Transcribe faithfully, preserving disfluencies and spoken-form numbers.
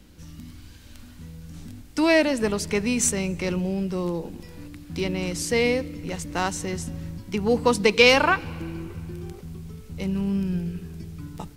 Tú eres de los que dicen que el mundo tiene sed y hasta haces dibujos de guerra en un